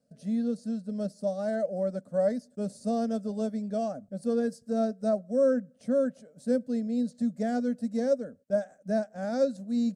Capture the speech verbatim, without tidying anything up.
Jesus is the Messiah or the Christ, the Son of the living God. And so that's the, that word church simply means to gather together. That, that as we